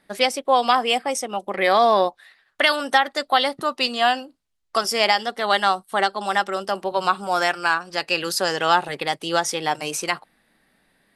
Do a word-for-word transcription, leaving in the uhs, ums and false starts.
fui así como más vieja y se me ocurrió preguntarte cuál es tu opinión, considerando que, bueno, fuera como una pregunta un poco más moderna, ya que el uso de drogas recreativas y en la medicina